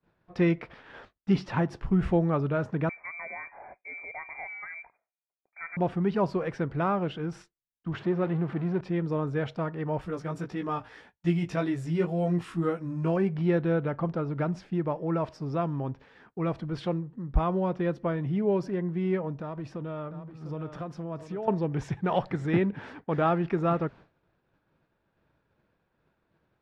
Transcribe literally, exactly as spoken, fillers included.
Dichtheitsprüfung, also da ist eine ganz... Aber für mich auch so exemplarisch ist, du stehst halt nicht nur für diese Themen, sondern sehr stark eben auch für das ganze Thema Digitalisierung, für Neugierde. Da kommt also ganz viel bei Olaf zusammen. Und Olaf, du bist schon ein paar Monate jetzt bei den Heroes irgendwie und da habe ich so eine, hab ich so eine Transformation so ein bisschen auch gesehen. Und da habe ich gesagt, okay,